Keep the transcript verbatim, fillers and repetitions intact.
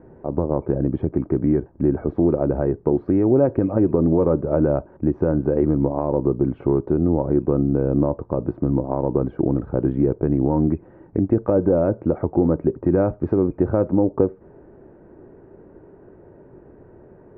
ضغط يعني بشكل كبير للحصول على هاي التوصية، ولكن أيضا ورد على لسان زعيم المعارضة بيل شورتن وأيضا ناطقة باسم المعارضة للشؤون الخارجية بيني وونغ انتقادات لحكومة الائتلاف بسبب اتخاذ موقف